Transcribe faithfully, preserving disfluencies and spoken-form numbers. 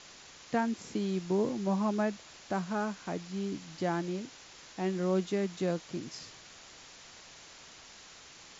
Tan Cebu, Mohammad Taha Haji Janil, and Roger Jerkins.